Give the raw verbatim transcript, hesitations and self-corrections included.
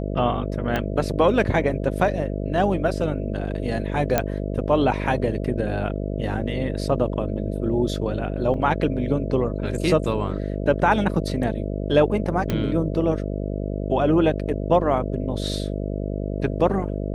اه تمام. بس بقول لك حاجة، انت فا... ناوي مثلا آه، يعني حاجة، تطلع حاجة كده، يعني ايه، صدقة من الفلوس، ولا لو معاك المليون دولار اكيد هتتصدق؟ طبعا. طب تعالى ناخد سيناريو، لو انت معاك امم المليون دولار وقالوا لك اتبرع بالنص، تتبرع؟